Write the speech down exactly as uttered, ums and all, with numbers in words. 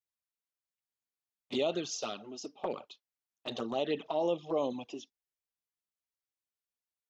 The other son was a poet, and delighted all of Rome with his